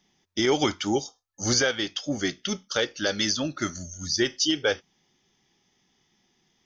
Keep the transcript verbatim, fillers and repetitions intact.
Et au retour, vous avez trouvé toute prête la maison que vous vous étiez bâtie.